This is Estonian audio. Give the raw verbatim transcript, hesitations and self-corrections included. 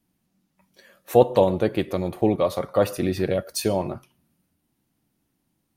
Foto on tekitanud hulga sarkastilisi reaktsioone.